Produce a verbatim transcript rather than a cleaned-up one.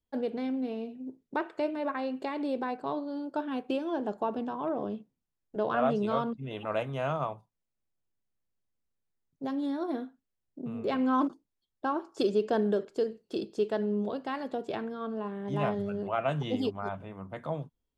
Ở Việt Nam nè, bắt cái máy bay, cái đi bay có có hai tiếng là là qua bên đó rồi. Đồ Ở ăn đó thì chị có ngon. kỷ niệm nào đáng nhớ không? Đáng nhớ hả? Đi Ừ. ăn ngon. Đó, chị chỉ cần được chứ chị chỉ cần mỗi cái là cho chị ăn ngon là Ý là là mình qua đó cái nhiều gì mà thì mình phải có một